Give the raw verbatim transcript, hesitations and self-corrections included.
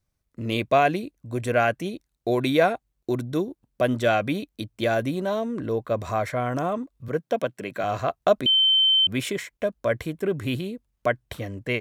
नेपाली, गुजराती, ओडिया, उर्दू, पञ्जाबी इत्यादीनां लोकभाषाणां वृत्तपत्रिकाः अपि विशिष्टपठितृभिः पठ्यन्ते।